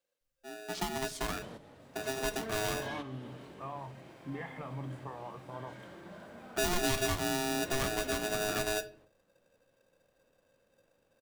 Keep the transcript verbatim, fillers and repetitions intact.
اه بيحرق برضه في السعرات.